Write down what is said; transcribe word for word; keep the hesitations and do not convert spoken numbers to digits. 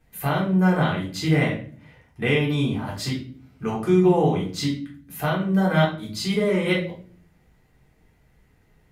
さんなないちゼロ ゼロにはち ろくごいち さんなないちゼロへ